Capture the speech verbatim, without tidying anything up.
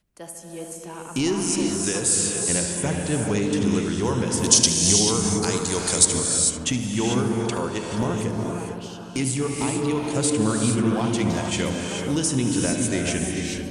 Is this an effective way to deliver your message to your ideal customer, to your target market? Is your ideal customer even watching that show, listening to that station?